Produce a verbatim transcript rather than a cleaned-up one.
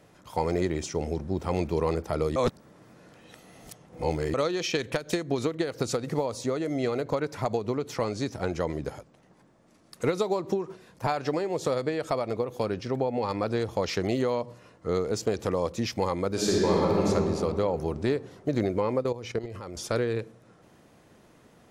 خامنه‌ای رئیس جمهور بود، همون دوران طلایی. برای شرکت بزرگ اقتصادی که با آسیای میانه کار تبادل و ترانزیت انجام می‌دهد. رضا گلپور ترجمه مصاحبه خبرنگار خارجی رو با محمد هاشمی یا اسم اطلاعاتیش محمد سید محمد موسوی زاده آورده. میدونید محمد هاشمی همسر